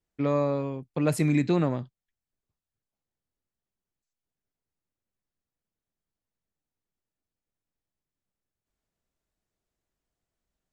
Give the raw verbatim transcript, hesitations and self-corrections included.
Lo- por la similitud nomás.